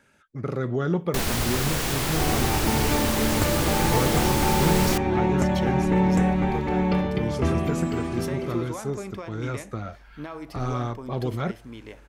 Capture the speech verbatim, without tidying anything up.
revuelo, pero también es entonces este secretismo tal vez este, puede hasta a, abonar